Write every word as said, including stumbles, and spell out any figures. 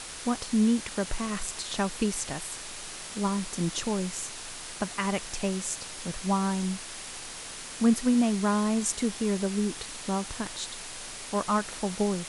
What neat repast shall feast us, light and choice, of Attic taste, with wine, whence we may rise to hear the lute well touched, or artful voice